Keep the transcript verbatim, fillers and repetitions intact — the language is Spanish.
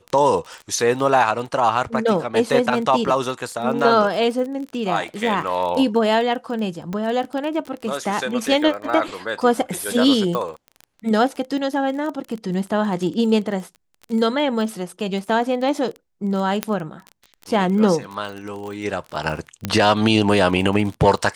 todo. Ustedes no la dejaron trabajar No, eso prácticamente de es tanto mentira. aplausos que estaban No, dando. eso es mentira. Ay, O que sea, y no. voy a hablar con ella. Voy a hablar con ella porque No, es que está usted no tiene que hablar diciéndote nada con Betty, cosas. porque yo ya lo sé Sí, todo. no, es que tú no sabes nada porque tú no estabas allí. Y mientras no me demuestres que yo estaba haciendo eso, no hay forma. O sea, Yo a ese no. man lo voy a ir a parar ya mismo y a mí no me importa